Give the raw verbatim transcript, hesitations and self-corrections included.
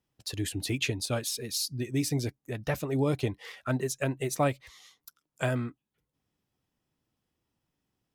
to do some teaching. So it's it's these things are definitely working, and it's and it's like um